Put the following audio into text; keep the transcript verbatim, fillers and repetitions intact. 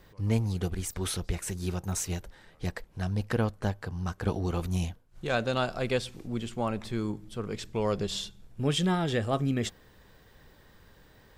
není dobrý způsob, jak se dívat na svět, jak na mikro, tak makro úrovni. Yeah, then I, I guess we just wanted to sort of explore this. Možná, že hlavní myšlenka